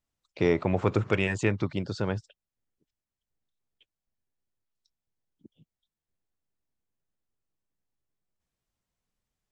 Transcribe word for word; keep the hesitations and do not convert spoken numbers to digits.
¿Qué, cómo fue tu experiencia en tu quinto semestre?